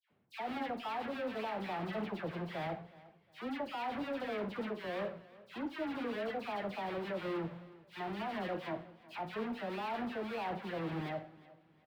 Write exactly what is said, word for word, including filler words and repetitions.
தன்னோட காதுகைகளை அந்த அன்பருக்கு கொடுத்தார். இந்த காதுகைகளை எடுத்துக்கிட்டு ஈச்சங்குடி வேத பாடசாலையில நல்லா நடக்கும் அப்படின்னு சொல்லாரும் சொல்லி ஆட்சி வழங்கினர்.